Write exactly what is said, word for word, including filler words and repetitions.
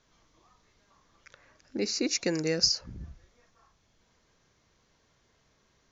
лисичкин лес